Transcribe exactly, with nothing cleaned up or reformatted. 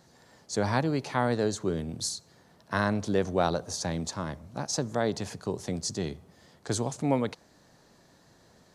So how do we carry those wounds and live well at the same time? That's a very difficult thing to do, because often when we're